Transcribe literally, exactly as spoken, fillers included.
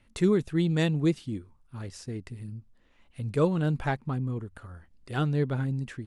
Two or three men with you, I say to him, and go and unpack my motor car down there behind the tree.